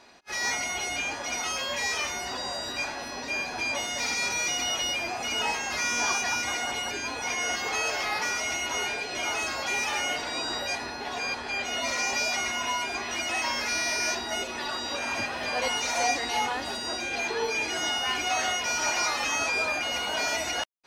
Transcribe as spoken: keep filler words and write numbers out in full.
What did you say her name was?